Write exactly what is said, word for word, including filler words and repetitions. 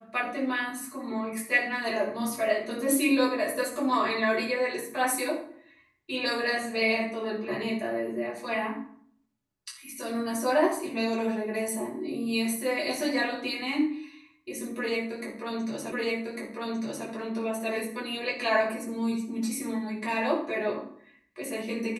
parte más como externa de la atmósfera. Entonces sí logras, estás como en la orilla del espacio y logras ver todo el planeta desde afuera. Y son unas horas y luego los regresan. Y este, eso ya lo tienen. Y es un proyecto que pronto, o sea, proyecto que pronto, o sea, pronto va a estar disponible. Claro que es muy, muchísimo, muy caro, pero pues hay gente